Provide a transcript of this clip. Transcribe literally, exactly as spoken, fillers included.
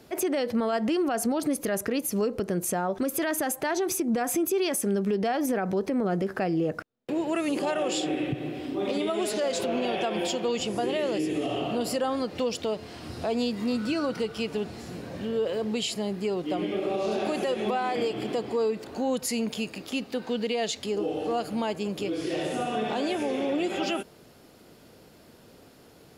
Эти дают молодым возможность раскрыть свой потенциал. Мастера со стажем всегда с интересом наблюдают за работой молодых коллег. Уровень хороший. Я не могу сказать, что мне там что-то очень понравилось, но все равно то, что они не делают какие-то, вот, обычно делают там какой-то балик такой куценький, какие-то кудряшки лохматенькие, они, у них уже